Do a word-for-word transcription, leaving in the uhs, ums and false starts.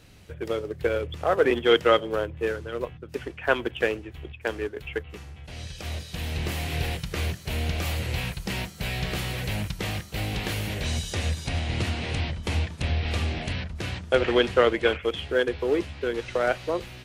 over the curbs. I really enjoy driving around here, and there are lots of different camber changes which can be a bit tricky. Over the winter I'll be going to Australia for a week doing a triathlon.